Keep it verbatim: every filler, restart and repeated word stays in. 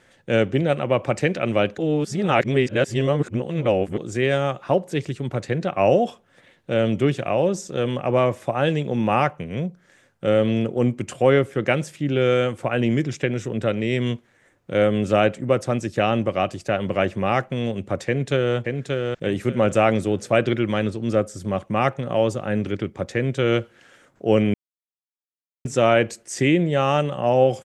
Äh, bin dann aber Patentanwalt. Oh, Sie sagen mir, dass jemand Unlauf sehr hauptsächlich um Patente auch, ähm, durchaus, ähm, aber vor allen Dingen um Marken ähm, und betreue für ganz viele, vor allen Dingen mittelständische Unternehmen. Ähm, seit über zwanzig Jahren berate ich da im Bereich Marken und Patente. Patente. Äh, ich würde mal sagen, so zwei Drittel meines Umsatzes macht Marken aus, ein Drittel Patente und seit zehn Jahren auch